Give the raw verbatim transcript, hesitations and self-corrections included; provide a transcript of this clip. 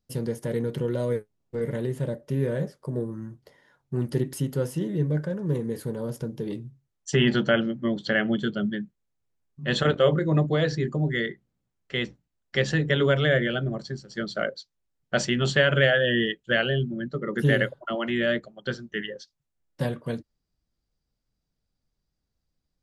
de estar en otro lado y poder realizar actividades, como un, un tripcito así, bien bacano, me, me suena bastante bien. Sí, total, me me gustaría mucho también. Es sobre todo porque uno puede decir como que, que, que ese, qué lugar le daría la mejor sensación, ¿sabes? Así no sea real, eh, real en el momento, creo que te daría Sí, como una buena idea de cómo te sentirías. tal cual.